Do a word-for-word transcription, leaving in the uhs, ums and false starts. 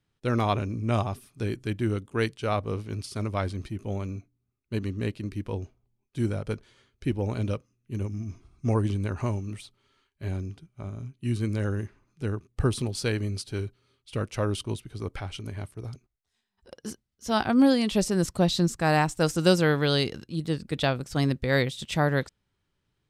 they're not enough. They they do a great job of incentivizing people and maybe making people do that, but people end up, you know, mortgaging their homes and uh, using their their personal savings to start charter schools because of the passion they have for that. So I'm really interested in this question Scott asked, though. So those are really, you did a good job of explaining the barriers to charter.